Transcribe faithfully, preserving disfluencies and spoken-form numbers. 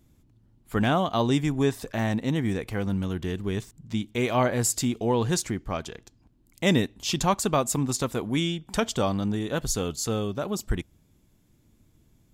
For now, I'll leave you with an interview that Carolyn Miller did with the A R S T Oral History Project. In it, she talks about some of the stuff that we touched on in the episode, so that was pretty cool.